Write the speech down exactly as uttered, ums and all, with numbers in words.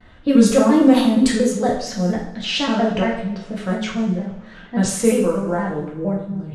He was drawing the hand to his lips when a shadow darkened the French window, and a saber rattled warningly.